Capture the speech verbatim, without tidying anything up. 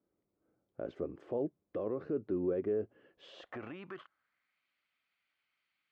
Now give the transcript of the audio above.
as van voltorige doege skribet